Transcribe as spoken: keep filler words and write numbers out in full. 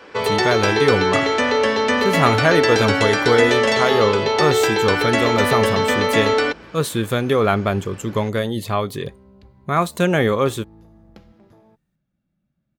击败了六马。这场 Haliburton 回归，他有二十九分钟的上场时间，二十分、六篮板、九助攻跟一抄截。Miles Turner 有二十